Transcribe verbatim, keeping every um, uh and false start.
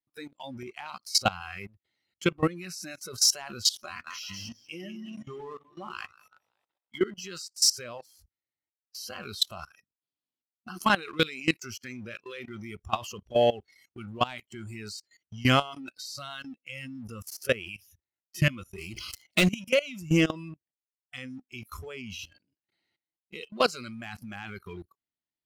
something on the outside to bring a sense of satisfaction in your life. You're just self-satisfied. I find it really interesting that later the Apostle Paul would write to his young son in the faith, Timothy, and he gave him an equation. It wasn't a mathematical